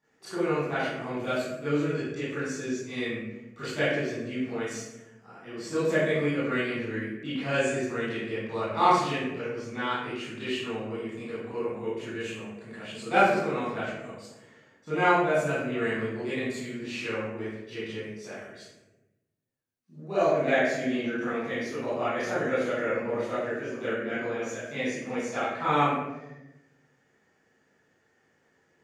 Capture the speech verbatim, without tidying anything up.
What's going on with Patrick Mahomes? That's, those are the differences in perspectives and viewpoints. Uh, it was still technically a brain injury because his brain didn't get blood and oxygen, but it was not a traditional, what you think of quote-unquote traditional concussion. So that's what's going on with Patrick Mahomes. So now that's enough of me rambling. We'll get into the show with J J Zachariason. Welcome back to the Injury Prone Fantasy Football Podcast. I'm your host, Doctor Adam Bowers, Doctor of Physical Therapy, Medical Analyst at fantasy points dot com.